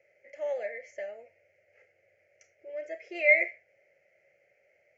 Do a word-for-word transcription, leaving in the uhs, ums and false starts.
taller, so the ones up here